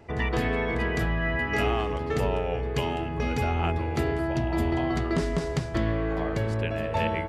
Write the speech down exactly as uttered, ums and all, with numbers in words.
Nine o'clock on the dino farm, harvesting eggs